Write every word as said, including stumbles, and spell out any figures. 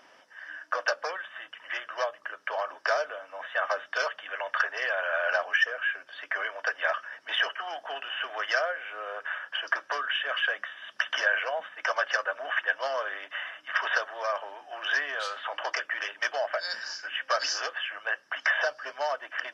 Quant à Paul, c'est une vieille gloire du club taurin local, un ancien raster qui va l'entraîner à la recherche de ses curieux montagnards. Mais surtout, au cours de ce voyage, ce que Paul cherche à expliquer à Jean, c'est qu'en matière d'amour, finalement, il faut savoir oser sans trop calculer. Mais bon, enfin, je ne suis pas philosophe, je m'applique simplement à décrire